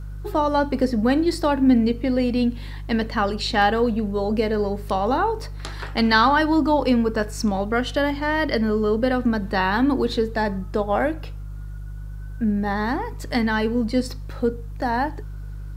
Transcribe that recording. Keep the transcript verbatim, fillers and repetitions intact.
Fallout, because when you start manipulating a metallic shadow you will get a little fallout. And now I will go in with that small brush that I had and a little bit of Madame, which is that dark matte, and I will just put that